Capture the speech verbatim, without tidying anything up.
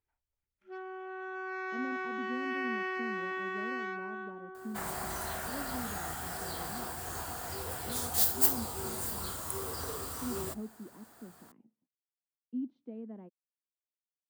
And then I began doing this thing where I wrote a love letter to myself every day before I left. And at the time, it felt like kind of a hokey exercise. Each day that I